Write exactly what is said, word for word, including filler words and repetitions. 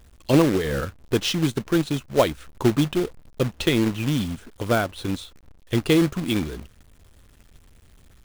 Unaware that she was the prince's wife, Kobita obtained leave of absence and came to England.